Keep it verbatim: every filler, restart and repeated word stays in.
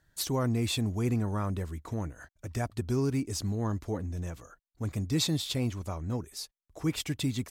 To our nation waiting around every corner, adaptability is more important than ever. When conditions change without notice, quick strategic